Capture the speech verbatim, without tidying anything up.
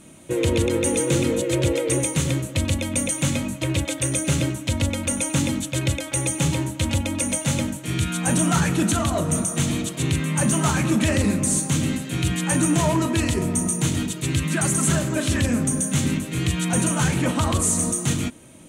I don't like your job, I don't like your games, I don't wanna be just a slot machine. I don't like your house,